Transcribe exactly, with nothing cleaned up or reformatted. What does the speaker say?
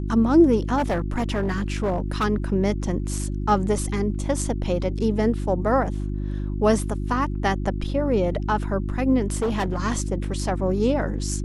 Among the other preternatural concomitants of this anticipated eventful birth was the fact that the period of her pregnancy had lasted for several years.